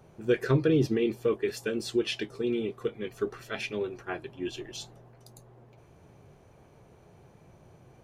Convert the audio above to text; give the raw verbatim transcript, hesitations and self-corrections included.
The company's main focus then switched to cleaning equipment for professional and private users.